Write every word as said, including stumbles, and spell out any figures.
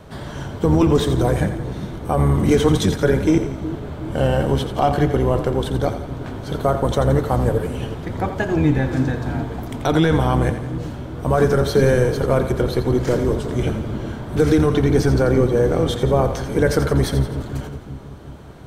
जो मूलभूत सुविधाएं हैं हम ये सुनिश्चित करें कि उस आखिरी परिवार तक वो सुविधा सरकार पहुंचाने में कामयाब रही है। तो कब तक उम्मीद है पंचायत चुनाव? अगले माह में हमारी तरफ से, सरकार की तरफ से पूरी तैयारी हो चुकी है। जल्दी नोटिफिकेशन जारी हो जाएगा। उसके बाद इलेक्शन कमीशन